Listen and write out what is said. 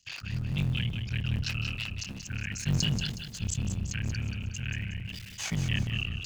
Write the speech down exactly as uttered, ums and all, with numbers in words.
还有另外一位推动者，在深圳的特殊在的在去年的